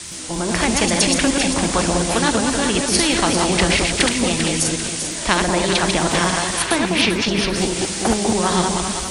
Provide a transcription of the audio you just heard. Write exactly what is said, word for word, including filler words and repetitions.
我们看见的青春面孔不同，弗拉文科里最好的舞者是中年女子，她们的一场表达愤世嫉俗，孤傲